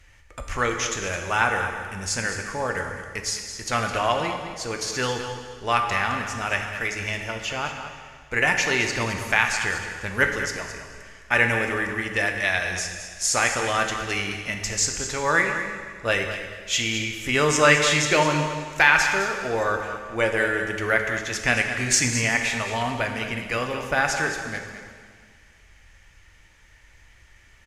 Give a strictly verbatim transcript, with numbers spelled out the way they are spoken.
approach to the ladder in the center of the corridor. It's it's on a dolly, so it's still locked down. It's not a crazy handheld shot, but it actually is going faster than Ripley's going. I don't know whether we read that as psychologically anticipatory, like she feels like she's going faster, or whether the director's just kind of goosing the action along by making it go a little faster. It's